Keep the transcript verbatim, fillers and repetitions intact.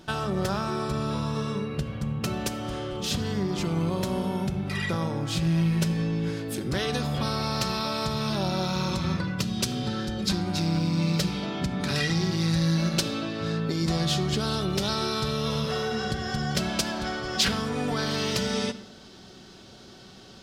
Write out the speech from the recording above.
是种都是最美的花，静静看一眼你的梳妆，成为